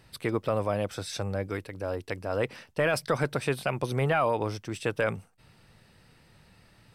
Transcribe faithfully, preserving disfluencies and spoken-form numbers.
polskiego planowania przestrzennego i tak dalej, i tak dalej. Teraz trochę to się tam pozmieniało, bo rzeczywiście te